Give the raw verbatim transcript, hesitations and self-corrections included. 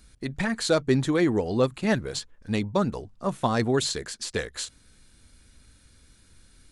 It packs up into a roll of canvas and a bundle of five or six sticks.